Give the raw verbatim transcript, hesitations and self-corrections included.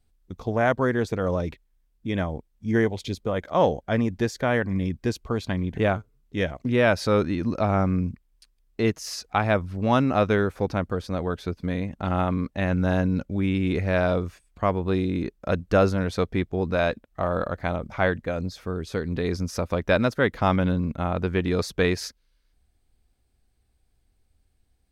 the collaborators that are like, you know, you're able to just be like, oh, I need this guy or I need this person. I need. Yeah. Yeah. Yeah. So, um, it's, I have one other full-time person that works with me. Um, and then we have probably a dozen or so people that are, are kind of hired guns for certain days and stuff like that. And that's very common in uh, the video space.